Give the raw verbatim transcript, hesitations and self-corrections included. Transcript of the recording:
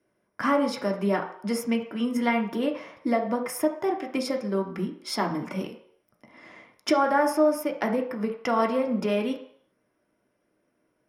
खारिज कर दिया, जिसमें क्वींसलैंड के लगभग सत्तर प्रतिशत लोग भी शामिल थे। चौदह सौ से अधिक विक्टोरियन डेयरी